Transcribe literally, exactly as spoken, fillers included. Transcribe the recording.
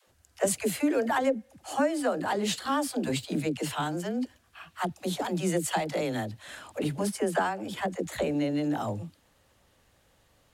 Das Gefühl und alle Häuser und alle Straßen, durch die wir gefahren sind, hat mich an diese Zeit erinnert. Und ich muss dir sagen, ich hatte Tränen in den Augen.